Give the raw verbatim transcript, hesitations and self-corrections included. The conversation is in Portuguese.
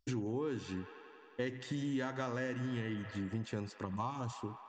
vejo hoje é que a galerinha aí de vinte anos para baixo